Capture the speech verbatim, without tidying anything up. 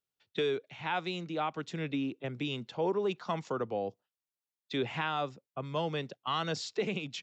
to having the opportunity and being totally comfortable to have a moment on a stage